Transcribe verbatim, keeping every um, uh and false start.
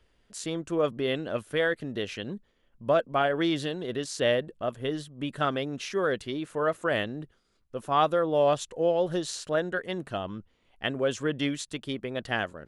seemed to have been of fair condition, but by reason, it is said, of his becoming surety for a friend, the father lost all his slender income and was reduced to keeping a tavern.